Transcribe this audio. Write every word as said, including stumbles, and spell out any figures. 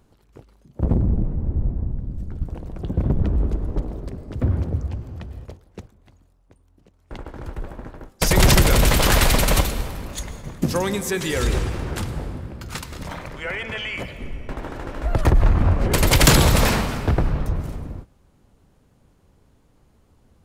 Throwing incendiary. We are in the lead.